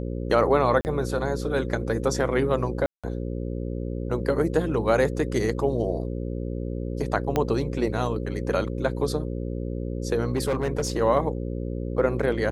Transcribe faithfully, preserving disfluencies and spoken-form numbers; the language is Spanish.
Y ahora, bueno, ahora que mencionas eso del cantadito hacia arriba, nunca, nunca viste el lugar este que es como, que está como todo inclinado, que literal las cosas se ven visualmente hacia abajo, pero en realidad